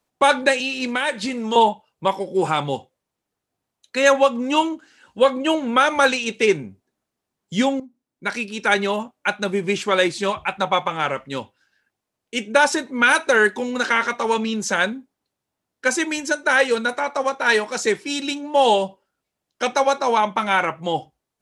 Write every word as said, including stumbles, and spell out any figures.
pag nai-imagine mo, makukuha mo. Kaya wag nyong, wag nyong mamaliitin yung nakikita nyo at nabivisualize nyo at napapangarap nyo. It doesn't matter kung nakakatawa minsan, kasi minsan tayo, natatawa tayo kasi feeling mo, katawa-tawa ang pangarap mo.